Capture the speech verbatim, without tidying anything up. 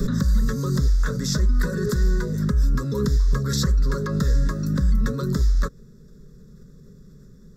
Не могу обещать карты, но могу угощать латте. Не могу